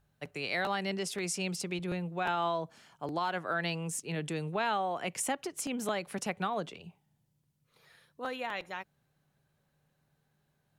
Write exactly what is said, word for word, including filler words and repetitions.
Like the airline industry seems to be doing well, a lot of earnings, you know, doing well, except it seems like for technology. Well, yeah, exactly.